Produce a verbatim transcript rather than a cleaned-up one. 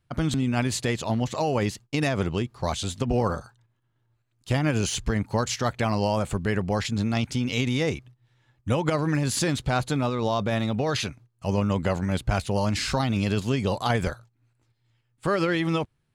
happens in the United States almost always inevitably crosses the border. Canada's Supreme Court struck down a law that forbade abortions in nineteen eighty-eight. No government has since passed another law banning abortion, although no government has passed a law enshrining it as legal either. Further, even though